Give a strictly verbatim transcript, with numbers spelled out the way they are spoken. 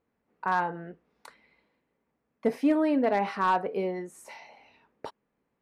Um, the feeling that I have is